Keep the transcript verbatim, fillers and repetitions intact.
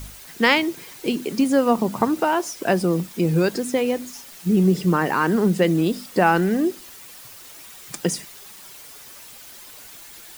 Nein, i diese Woche kommt was. Also, ihr hört es ja jetzt, nehme ich mal an und wenn nicht, dann ist